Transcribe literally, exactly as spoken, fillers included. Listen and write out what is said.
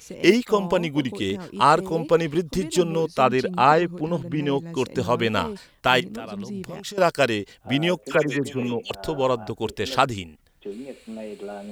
এই কোম্পানিগুলিকে আর কোম্পানি বৃদ্ধির জন্য তাদের আয় পুনঃবিনিয়োগ করতে হবে না, তাই তারা লভ্যাংশের আকারে বিনিয়োগকারীদের জন্য অর্থ বরাদ্দ করতে স্বাধীন।